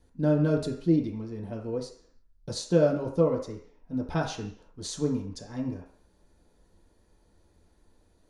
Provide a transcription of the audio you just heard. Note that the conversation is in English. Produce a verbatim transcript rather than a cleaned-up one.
No note of pleading was in her voice, a stern authority, and the passion was swinging to anger.